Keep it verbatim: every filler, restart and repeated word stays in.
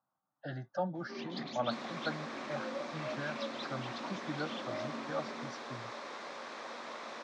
Elle est embauchée par la compagnie Air Niger comme copilote par Vickers Leasing.